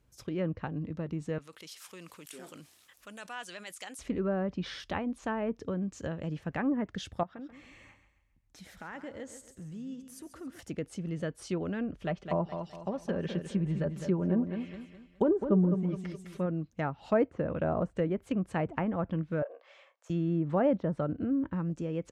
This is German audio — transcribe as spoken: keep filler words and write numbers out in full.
konstruieren kann über diese wirklich frühen Kulturen. Ja. Wunderbar, also wir haben jetzt ganz viel über die Steinzeit und äh, ja, die Vergangenheit gesprochen. Die Frage ist, wie zukünftige Zivilisationen, vielleicht auch, auch außerirdische Zivilisationen, unsere Musik von ja, heute oder aus der jetzigen Zeit einordnen würden. Die Voyager-Sonden, ähm, die ja jetzt